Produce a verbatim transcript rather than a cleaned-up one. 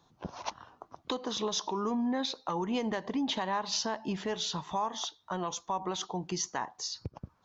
Totes les columnes haurien de trinxerar-se i fer-se forts en els pobles conquistats.